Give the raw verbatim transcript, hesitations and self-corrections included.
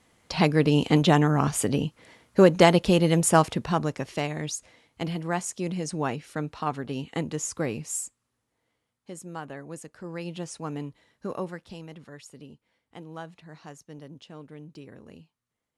integrity, and generosity, who had dedicated himself to public affairs and had rescued his wife from poverty and disgrace. His mother was a courageous woman who overcame adversity and loved her husband and children dearly.